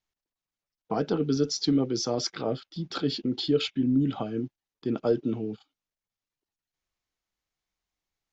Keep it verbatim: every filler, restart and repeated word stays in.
Weitere Besitztümer besaß Graf Dietrich im Kirchspiel Mülheim, den Altenhof.